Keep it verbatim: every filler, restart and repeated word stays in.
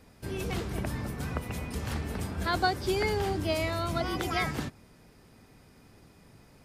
How about you, Gail? What did you get?